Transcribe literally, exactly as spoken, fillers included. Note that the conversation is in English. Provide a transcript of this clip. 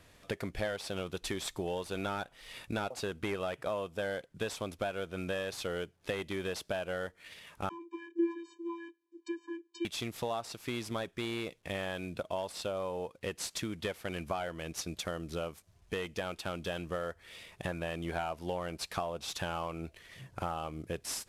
the comparison of the two schools, and not not to be like, oh, they're this one's better than this, or they do this better. Um, teaching philosophies might be, and also it's two different environments in terms of big downtown Denver, and then you have Lawrence, College Town. Um, it's